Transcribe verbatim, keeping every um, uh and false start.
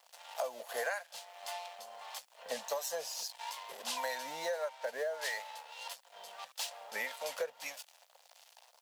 agujerar. Entonces me di a la tarea de, de ir con carpinteros